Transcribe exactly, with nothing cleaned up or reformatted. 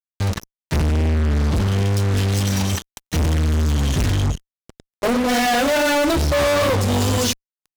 Com ela no fogo,